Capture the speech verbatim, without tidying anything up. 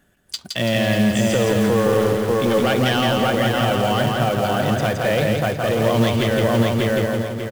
And, and so for, for you know right, right now, right now, Taiwan, Taiwan, in Taipei, Taipei, we're only here, we're only here.